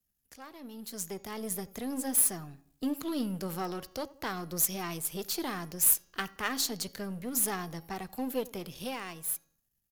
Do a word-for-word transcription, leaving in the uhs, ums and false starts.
claramente os detalhes da transação, incluindo o valor total dos reais retirados, a taxa de câmbio usada para converter reais